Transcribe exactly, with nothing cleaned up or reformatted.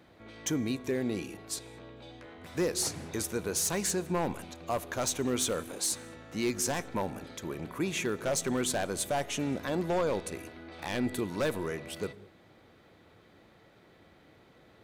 to meet their needs. This is the decisive moment of customer service, the exact moment to increase your customer satisfaction and loyalty, and to leverage the